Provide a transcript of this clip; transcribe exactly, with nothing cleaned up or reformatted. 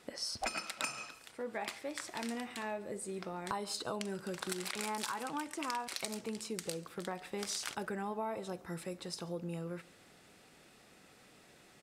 this. For breakfast, I'm gonna have a Z-bar, iced oatmeal cookie, and I don't like to have anything too big for breakfast. A granola bar is like perfect just to hold me over.